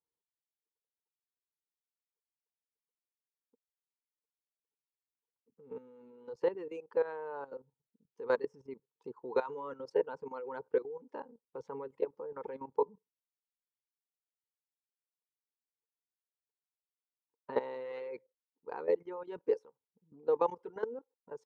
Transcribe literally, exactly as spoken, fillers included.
Mm, no sé, ¿te tinca? ¿Te parece si, si jugamos, no sé, nos hacemos algunas preguntas, pasamos el tiempo y nos reímos un poco? Eh, a ver, yo, yo empiezo. ¿Nos vamos turnando? Así